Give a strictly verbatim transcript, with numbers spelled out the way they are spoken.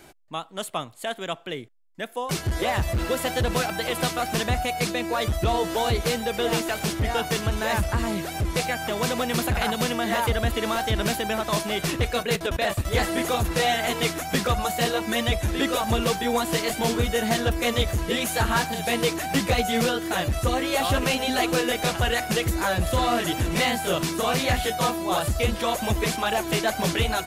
Maar Nussbang, zet weer op play. Therefore, yeah, we zetten de boy op de eerste plaats met de back, kijk, ik ben quite low boy in de building, zelfs de speakers vind me nice. Ai, ik heb de wonder money in mijn zakken en de money in mijn head. Zie de mensen die de maat en de mensen ben hard of niet. Ik blijf de best, yes, big up fan en ik big up mezelf man ik. Big up mijn lobby, want ze is mijn weder helft ken ik. Deze haters ben ik, die guy die wilt gaan. Sorry als je mij niet like, wil ik heb er echt niks aan. Sorry, mensen, sorry als je tof was. Geen job, mijn face, maar rap zei dat mijn brain aan